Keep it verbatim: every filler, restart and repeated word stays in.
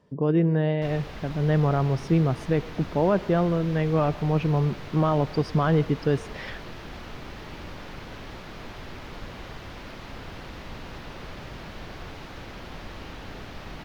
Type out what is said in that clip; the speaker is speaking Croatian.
godine kada ne moramo svima sve kupovati, jel, nego ako možemo malo to smanjiti, to jest